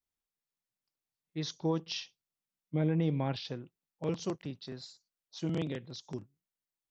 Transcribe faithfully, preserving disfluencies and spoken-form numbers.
His coach, Melanie Marshall, also teaches swimming at the school.